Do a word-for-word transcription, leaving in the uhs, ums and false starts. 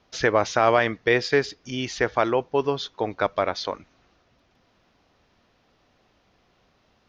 se basaba en peces y cefalópodos con caparazón.